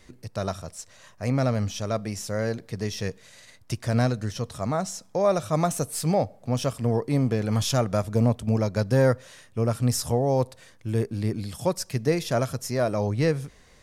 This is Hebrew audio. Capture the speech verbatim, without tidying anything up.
את הלחץ. האם על הממשלה בישראל כדי שתיכנע לדרישות חמאס, או על החמאס עצמו, כמו שאנחנו רואים ב- למשל בהפגנות מול הגדר, לא להכניס סחורות, ל- ל- ללחוץ כדי שהלחץ יהיה על האויב